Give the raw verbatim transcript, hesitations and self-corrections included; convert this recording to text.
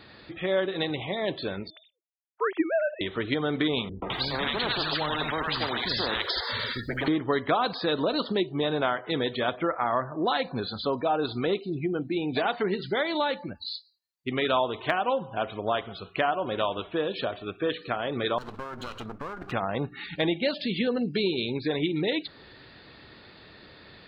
prepared an inheritance for human beings. In Genesis one, verse twenty-six, where God said, let us make men in our image after our likeness. And so God is making human beings after his very likeness. He made all the cattle after the likeness of cattle, made all the fish after the fish kind, made all the birds after the bird kind. And he gets to human beings and he makes